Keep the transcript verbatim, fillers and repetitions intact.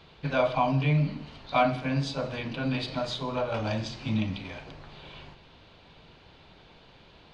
the founding conference of the International Solar Alliance in India.